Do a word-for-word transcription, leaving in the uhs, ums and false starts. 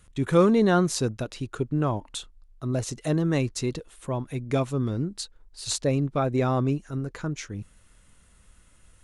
Dukhonin answered that he could not, unless it emanated from a government sustained by the army and the country.